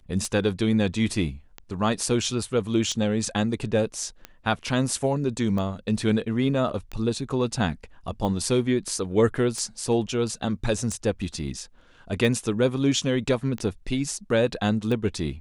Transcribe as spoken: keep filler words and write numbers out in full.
Instead of doing their duty, the Right Socialist Revolutionaries and the cadets have transformed the Duma into an arena of political attack upon the Soviets of workers, soldiers and peasants' deputies, against the revolutionary government of peace, bread and liberty.